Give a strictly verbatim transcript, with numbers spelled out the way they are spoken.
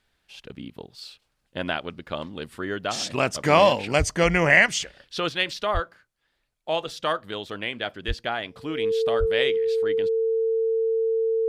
of evils. And that would become Live Free or Die. Let's go. Let's go New Hampshire. So his name's Stark. All the Starkvilles are named after this guy, including Stark Vegas. Freaking